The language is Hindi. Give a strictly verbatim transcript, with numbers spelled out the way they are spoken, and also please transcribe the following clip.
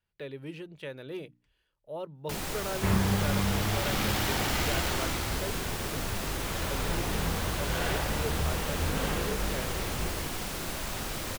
टेलीविज़न चैनलें और बहुप्रणाली संचालकों द्वारा प्रस्तुत की जाने वाली कई फिल्में अंग्रेजी और भारतीय भाषा के चैनल हैं।